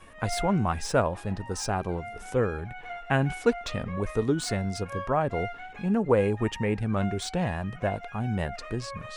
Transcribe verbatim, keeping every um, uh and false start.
I swung myself into the saddle of the third, and flicked him with the loose ends of the bridle in a way which made him understand that I meant business.